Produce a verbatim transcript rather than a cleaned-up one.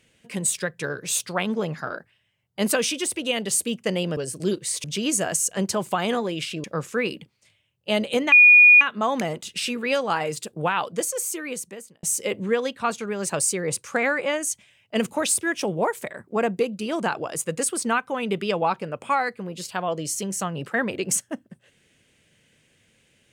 constrictor strangling her. And so she just began to speak the name of was loosed, Jesus, until finally she were freed. And in that, that moment, she realized, wow, this is serious business. It really caused her to realize how serious prayer is. And of course, spiritual warfare, what a big deal that was, that this was not going to be a walk in the park and we just have all these sing-songy prayer meetings.